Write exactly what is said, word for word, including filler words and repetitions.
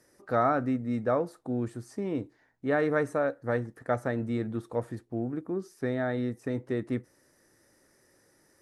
De, de dar os custos, sim. E aí vai, sa- vai ficar saindo dinheiro dos cofres públicos, sem aí, sem ter tipo